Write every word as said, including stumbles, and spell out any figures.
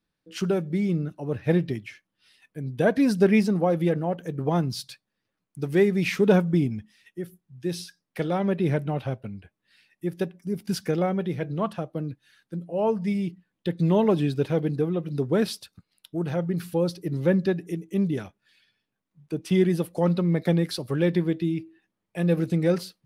should have been our heritage. And that is the reason why we are not advanced the way we should have been if this calamity had not happened. If that, if this calamity had not happened, then all the technologies that have been developed in the West would have been first invented in India. The theories of quantum mechanics, of relativity, and everything else